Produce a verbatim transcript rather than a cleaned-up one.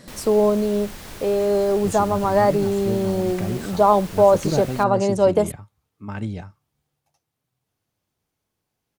Sony, e Dici usava Madonna, magari Califa. già un La po', si fatura cercava, che ne vengono so, i testi. Maria. Maria.